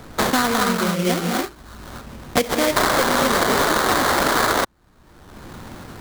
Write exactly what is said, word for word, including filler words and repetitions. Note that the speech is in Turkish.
sağlandığında etrafı